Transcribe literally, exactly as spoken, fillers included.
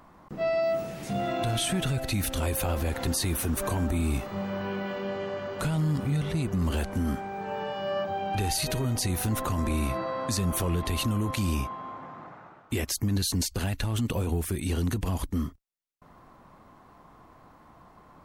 Das Hydraktiv drei Fahrwerk, den C fünf Kombi, kann Ihr Leben retten. Der Citroën C fünf Kombi. Sinnvolle Technologie. Jetzt mindestens dreitausend Euro für Ihren Gebrauchten.